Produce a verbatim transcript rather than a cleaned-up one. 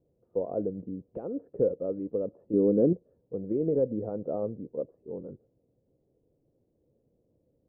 vor allem die Ganzkörpervibrationen und weniger die Hand-Arm-Vibrationen.